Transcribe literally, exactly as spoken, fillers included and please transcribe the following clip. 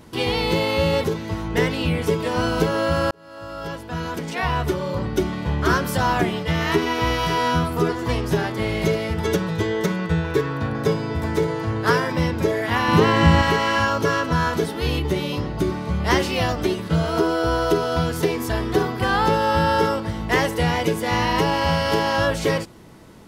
Many years ago, I was bound to travel. I'm sorry now for the things I did. I remember how my mom was weeping as she held me close, saying, "Son, don't go," as Daddy's out.